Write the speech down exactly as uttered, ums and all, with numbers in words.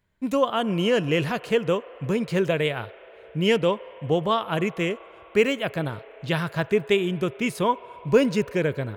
ᱫᱚ ᱟᱨ ᱱᱤᱭᱟᱹ ᱞᱮᱞᱦᱟ ᱠᱷᱮᱞ ᱫᱚ ᱵᱟᱹᱧ ᱠᱷᱮᱞ ᱫᱟᱲᱮᱭᱟᱜᱼᱟ ᱾ ᱱᱤᱭᱟᱹ ᱫᱚ ᱵᱳᱵᱟ ᱟᱹᱨᱤᱛᱮ ᱯᱮᱨᱮᱡ ᱟᱠᱟᱱᱟ ᱡᱟᱦᱟᱸ ᱠᱷᱟᱹᱛᱤᱨ ᱛᱮ ᱤᱧ ᱫᱚ ᱛᱤᱥ ᱦᱚᱸ ᱵᱟᱹᱧ ᱡᱤᱛᱠᱟᱹᱨ ᱟᱠᱟᱱᱟ ᱾